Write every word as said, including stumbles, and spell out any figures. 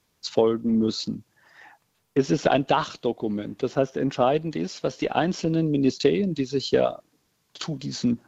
folgen müssen. Es ist ein Dachdokument. Das heißt, entscheidend ist, was die einzelnen Ministerien, die sich ja zu diesem